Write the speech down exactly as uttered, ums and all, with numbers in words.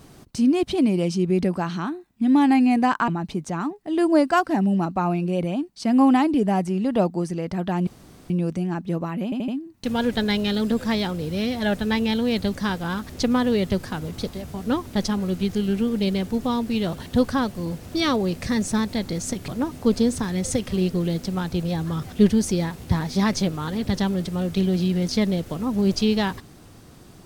ဒီနေ့ဖြစ်နေတဲ့ရေဘေးဒုက္ခဟာမြန်မာနိုင်ငံသားအမှာဖြစ်ကြောင်းအလူငွေကောက်ခံမှုမှာပါဝင်ခဲ့တဲ့ရန်ကုန်တိုင်းဒေသကြီးလွှတ်တော်ကိုယ်စားလှယ်ဒေါက်တာညိုသိန်းကပြောပါတယ်ကျမတို့တနိုင်ငံလုံးဒုက္ခရောက်နေတယ်အဲ့တော့တနိုင်ငံလုံးရဲ့ဒုက္ခကကျမတို့ရဲ့ဒုက္ခပဲဖြစ်တယ်ပေါ့နော်ဒါကြောင့်မလို့ပြည်သူလူထုအနေနဲ့ပူးပေါင်းပြီးတော့ဒုက္ခကိုမျှဝေခံစားတတ်တဲ့စိတ်ပေါ့နော်ကိုချင်းစာတဲ့စိတ်ကလေးကိုလည်းကျမဒီနေရာမှာလူထုစီကဒါရချင်ပါတယ်ဒါကြောင့်မလို့ကျမတို့ဒီလိုရည်ပဲချက်နဲ့ပေါ့နော်ငွေကြေးက